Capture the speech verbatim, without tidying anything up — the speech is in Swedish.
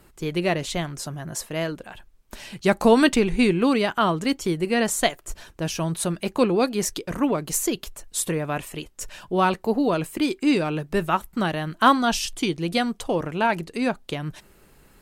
tidigare känd som hennes föräldrar. Jag kommer till hyllor jag aldrig tidigare sett, där sånt som ekologisk rågsikt strövar fritt och alkoholfri öl bevattnar en annars tydligen torrlagd öken.